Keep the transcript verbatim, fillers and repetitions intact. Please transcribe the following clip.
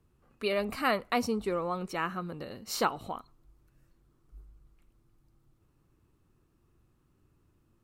别人看爱新觉罗旺家他们的笑话。